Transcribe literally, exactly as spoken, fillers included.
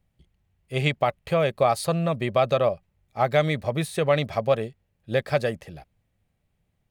ଏହି ପାଠ୍ୟ ଏକ ଆସନ୍ନ ବିବାଦର ଆଗାମୀ ଭବିଷ୍ୟବାଣୀ ଭାବରେ ଲେଖାଯାଇଥିଲା ।